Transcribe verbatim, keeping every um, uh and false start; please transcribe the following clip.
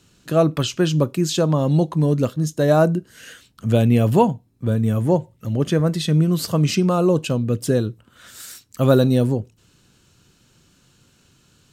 נקרא לפשפש בכיס שם עמוק מאוד, להכניס את היד, ואני אבוא, ואני אבוא, למרות שהבנתי שמינוס חמישים מעלות שם בצל, אבל אני אבוא.